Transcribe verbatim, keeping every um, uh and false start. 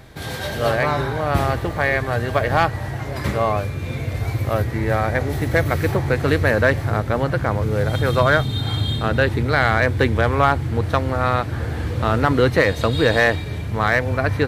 Rồi anh cũng uh, chúc hai em là như vậy ha. Rồi Ờ, thì uh, em cũng xin phép là kết thúc cái clip này ở đây. À, cảm ơn tất cả mọi người đã theo dõi. À, đây chính là em Tình và em Loan, một trong uh, uh, năm đứa trẻ sống vỉa hè mà em cũng đã chia